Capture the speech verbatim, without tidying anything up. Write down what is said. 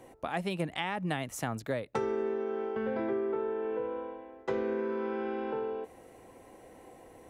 But I think an add ninth sounds great.